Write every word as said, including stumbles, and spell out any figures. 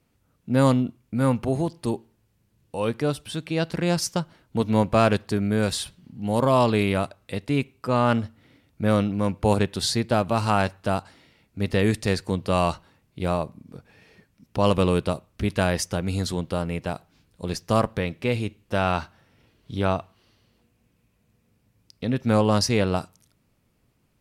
Me on, me on puhuttu oikeuspsykiatriasta, mutta me on päädytty myös moraaliin ja etiikkaan. Me on, me on pohdittu sitä vähän, että miten yhteiskuntaa ja palveluita pitäisi tai mihin suuntaan niitä olisi tarpeen kehittää. Ja, ja nyt me ollaan siellä